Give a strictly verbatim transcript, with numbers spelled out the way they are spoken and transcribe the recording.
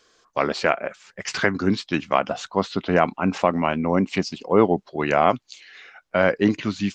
weil es ja extrem günstig war. Das kostete ja am Anfang mal neunundvierzig Euro pro Jahr, äh, inklusive